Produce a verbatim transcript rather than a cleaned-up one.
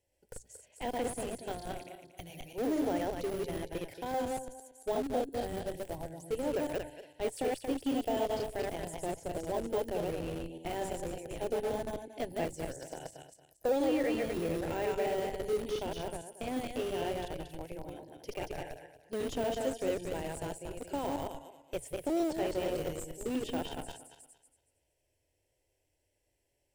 And I say it like, and I really like doing that because one book kind of informs the other. I start thinking about different aspects of the one book I read as I read the other one, and vice versa. Earlier in the year, I read Moonshots and A I twenty forty-one together. Moonshots is written by Asahi Bacall. Its full title is Moonshots.